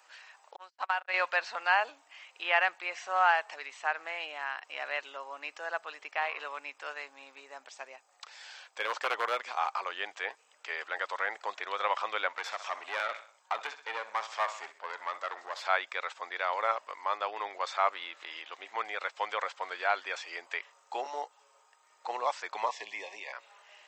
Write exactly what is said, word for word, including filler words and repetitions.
un zamarreo personal y ahora empiezo a estabilizarme y a, y a ver lo bonito de la política y lo bonito de mi vida empresarial. Tenemos que recordar a, al oyente que Blanca Torrent continúa trabajando en la empresa familiar. Antes era más fácil poder mandar un WhatsApp y que respondiera. Ahora manda uno un WhatsApp y, y lo mismo ni responde o responde ya al día siguiente. ¿Cómo, cómo lo hace? ¿Cómo hace el día a día?